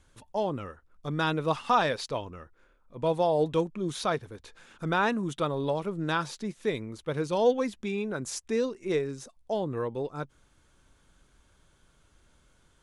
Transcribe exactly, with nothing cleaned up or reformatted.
of honour, a man of the highest honour. Above all, don't lose sight of it. A man who's done a lot of nasty things, but has always been and still is honourable at